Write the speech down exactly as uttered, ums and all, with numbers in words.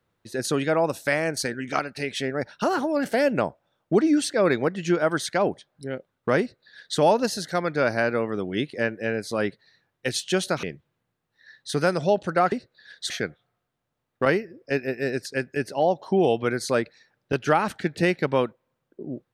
And so you got all the fans saying, you got to take Shane Wright. How the hell would a fan know? What are you scouting? What did you ever scout? Yeah. Right? So all this is coming to a head over the week, and, and it's like, it's just a... So then the whole production, right? It, it, it's it, it's all cool, but it's like the draft could take about